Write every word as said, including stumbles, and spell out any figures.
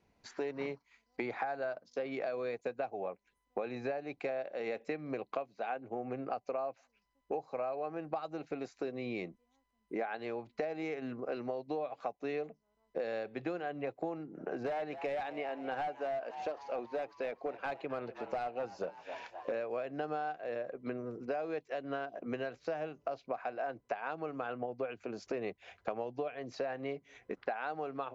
الفلسطيني في حالة سيئة ويتدهور، ولذلك يتم القفز عنه من أطراف أخرى ومن بعض الفلسطينيين يعني، وبالتالي الموضوع خطير بدون أن يكون ذلك يعني أن هذا الشخص أو ذاك سيكون حاكما لقطاع غزة، وإنما من زاوية أن من السهل أصبح الآن التعامل مع الموضوع الفلسطيني كموضوع إنساني، التعامل معه